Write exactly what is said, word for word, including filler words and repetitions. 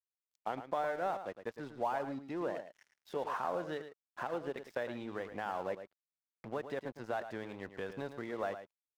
I'm fired up. Like, this is why we do it. So how is it, how is it exciting you right now? Like, what difference is that doing in your business where you're like,